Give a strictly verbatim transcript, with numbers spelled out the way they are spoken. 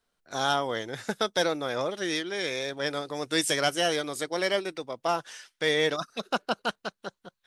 Ah, bueno, pero no es horrible. eh, Bueno, como tú dices, gracias a Dios, no sé cuál era el de tu papá, pero